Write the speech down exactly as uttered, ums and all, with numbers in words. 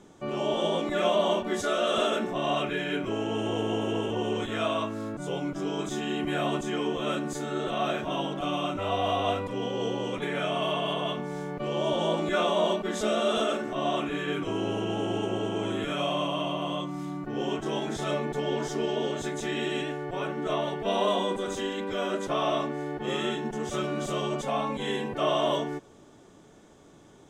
荣耀归神，哈利路亚！颂主奇妙救恩，慈爱浩大难度量。荣耀归神，哈利路亚！无众圣徒数兴起，环绕宝座齐歌唱，因主圣手长引导。